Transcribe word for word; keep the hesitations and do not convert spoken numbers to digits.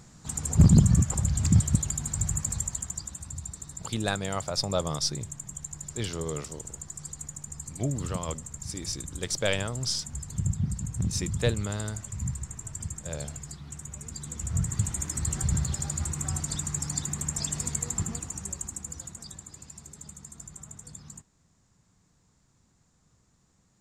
Pris la meilleure façon d'avancer. Tu sais, je vais... Move, genre, c'est, c'est, l'expérience, c'est tellement... Euh,